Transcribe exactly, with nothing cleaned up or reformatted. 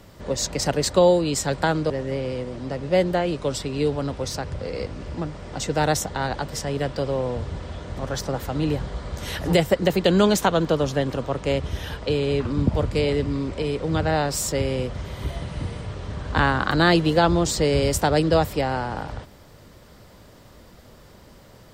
Pois que se arriscou e saltando de, de, da vivenda e conseguiu, bueno, pois, a, eh, bueno, axudar a, a que saíra todo o resto da familia. De, de feito, non estaban todos dentro, porque eh, porque eh, unha das eh, a, a nai, digamos, eh, estaba indo hacia